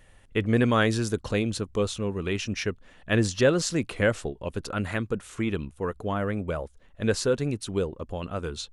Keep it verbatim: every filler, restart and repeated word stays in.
It minimizes the claims of personal relationship and is jealously careful of its unhampered freedom for acquiring wealth and asserting its will upon others.